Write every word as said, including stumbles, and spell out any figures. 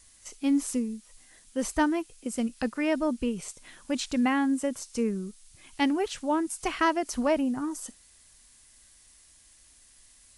In sooth, the stomach is an agreeable beast which demands its due, and which wants to have its wedding also.